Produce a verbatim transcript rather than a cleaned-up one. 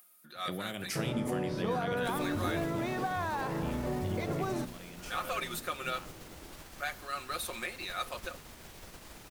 Uh, we're not going to train you for anything. We're not gonna definitely right. It was. I thought he was coming up back around WrestleMania. I thought that.